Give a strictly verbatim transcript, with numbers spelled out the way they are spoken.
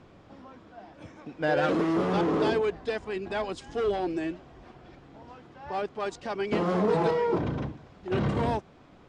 That, um, they were definitely, that was full on then. Both boats coming in. In a twelve